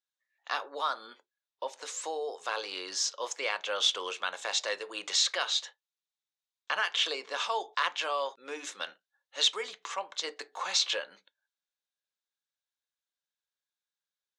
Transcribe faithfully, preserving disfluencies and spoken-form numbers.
at one of the four values of the Agile Stores Manifesto that we discussed. And actually, the whole Agile movement has really prompted the question,